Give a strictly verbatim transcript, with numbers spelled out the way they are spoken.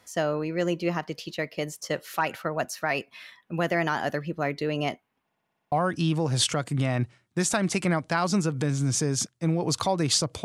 So we really do have to teach our kids to fight for what's right, whether or not other people are doing it. Our evil has struck again, this time taking out thousands of businesses in what was called a supply